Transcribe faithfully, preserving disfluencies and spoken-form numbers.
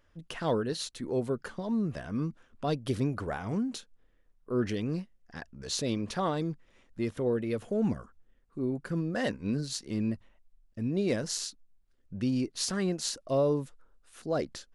cowardice to overcome them by giving ground, urging, at the same time, the authority of Homer, who commends in Aeneas the science of flight.